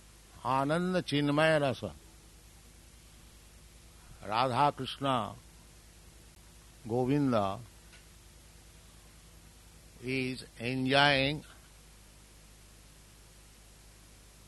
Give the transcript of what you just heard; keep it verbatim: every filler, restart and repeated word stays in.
आनंद चिन्मय रस Radha Krishna Govinda is enjoying